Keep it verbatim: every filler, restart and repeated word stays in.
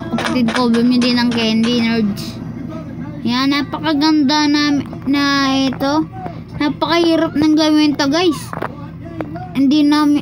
Kapatid ko, bumili ng candy, nerds. Yan, napakaganda na, na ito. Napakahirap ng gawin to, guys. Hindi namin